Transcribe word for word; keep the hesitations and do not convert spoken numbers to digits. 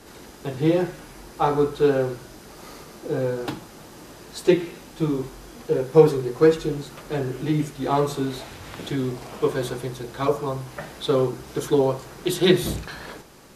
And here I would uh, uh, stick to uh, posing the questions and leave the answers to Professor Vincent Kaufmann. So the floor is his.